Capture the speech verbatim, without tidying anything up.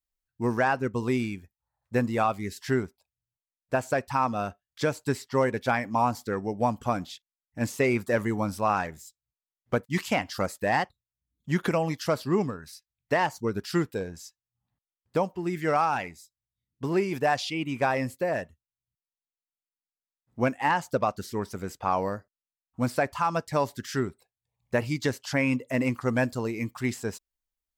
would rather believe than the obvious truth. That Saitama just destroyed a giant monster with one punch and saved everyone's lives. But you can't trust that. You could only trust rumors. That's where the truth is. Don't believe your eyes. Believe that shady guy instead. When asked about the source of his power, when Saitama tells the truth, that he just trained and incrementally increased this,